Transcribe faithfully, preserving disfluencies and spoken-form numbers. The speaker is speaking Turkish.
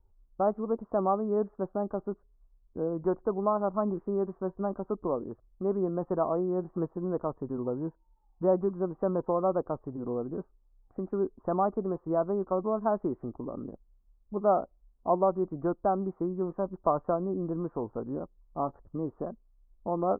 Belki buradaki semanın yere düşmesinden kasıt e, gökte bulunan herhangi bir şeyin yere düşmesinden kasıt da olabilir. Ne bileyim mesela ayın yere düşmesini de kastediyor olabilir. Diğer gökyüzüne düşen meteorlar da kastediyor olabilir. Çünkü sema kelimesi yerden yukarıda olan her şey için kullanılıyor. Bu da Allah diyor ki gökten bir şeyi yumuşak bir parça haline indirmiş olsa diyor. Artık neyse. Onlar